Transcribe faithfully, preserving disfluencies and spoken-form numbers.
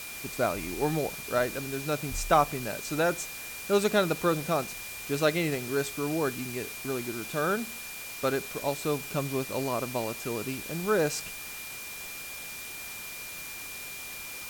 its value or more, right? I mean, there's nothing stopping that. So that's those are kind of the pros and cons. Just like anything, risk reward, you can get really good return, but it also comes with a lot of volatility and risk.